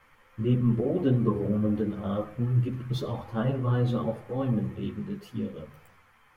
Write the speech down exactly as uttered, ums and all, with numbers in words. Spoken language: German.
Neben bodenbewohnenden Arten gibt es auch teilweise auf Bäumen lebende Tiere.